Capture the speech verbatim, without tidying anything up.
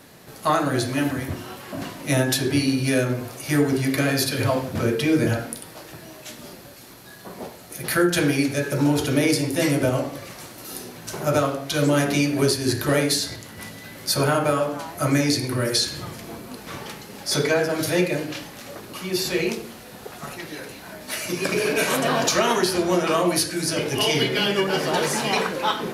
honor his memory and to be um, here with you guys to help uh, do that. It occurred to me that the most amazing thing about, about uh, Mikey was his grace. So how about Amazing Grace? So guys, I'm thinking, can you see? The drummer's the one that always screws up the key.